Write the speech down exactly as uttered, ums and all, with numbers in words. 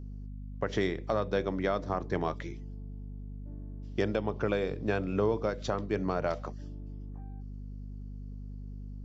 പക്ഷേ അത് അദ്ദേഹം യാഥാർത്ഥ്യമാക്കി. എൻ്റെ മക്കളെ ഞാൻ ലോക ചാമ്പ്യന്മാരാക്കും.